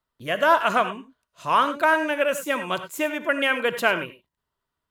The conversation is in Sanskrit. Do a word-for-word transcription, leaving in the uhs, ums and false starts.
यदा अहं हाङ्ग्काङ्ग् नगरस्य मत्स्यविपण्यां गच्छामि।